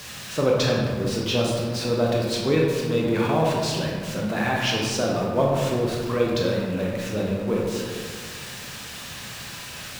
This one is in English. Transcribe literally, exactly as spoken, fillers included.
So a temple is adjusted so that its width may be half its length and the actual cellar one-fourth greater in length than in width.